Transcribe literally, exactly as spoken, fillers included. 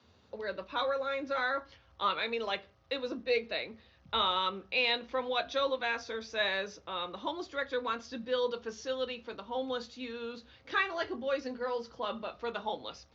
where the power lines are. Um, I mean, like, it was a big thing. Um, and from what Joe Levasseur says, um, the homeless director wants to build a facility for the homeless to use, kind of like a Boys and Girls Club, but for the homeless.